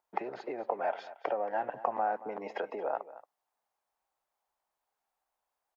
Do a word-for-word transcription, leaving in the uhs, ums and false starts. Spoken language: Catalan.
i de comerç, treballant com a administrativa.